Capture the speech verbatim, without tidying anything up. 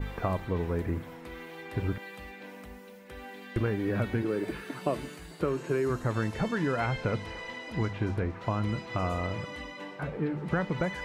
top little lady. Big lady, yeah, big lady. Um, so today we're covering Cover Your Assets, which is a fun, uh, Grandpa Beck's